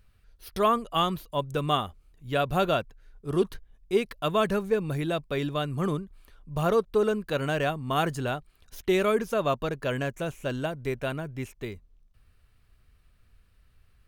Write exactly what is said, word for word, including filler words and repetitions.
Strong arms of the मा या भागात रुथ एक अवाढव्य महिला पैलवान म्हणून भारोत्तोलन करणाऱ्या मार्जला स्टेरॉईडचा वापर करण्याचा सल्ला देताना दिसते.